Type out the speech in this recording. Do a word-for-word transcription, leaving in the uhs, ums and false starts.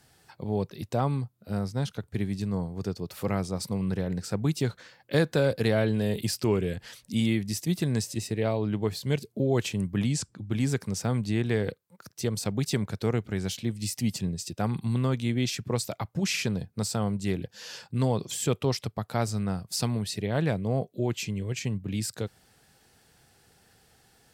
Вот, и там, знаешь, как переведено вот эта вот фраза, основана на реальных событиях, это реальная история. И в действительности сериал «Любовь и смерть» очень близк, близок, на самом деле, к тем событиям, которые произошли в действительности. Там многие вещи просто опущены на самом деле, но все то, что показано в самом сериале, оно очень и очень близко.